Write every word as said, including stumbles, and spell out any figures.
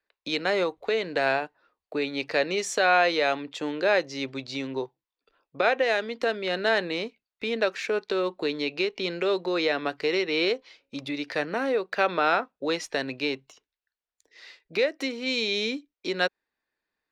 inayokwenda kwenye kanisa ya mchungaji Bujingo. Baada ya mita mia nane, pinda kushoto kwenye geti ndogo ya Makerere ijulikanayo kama Western Gate. Geti hii ina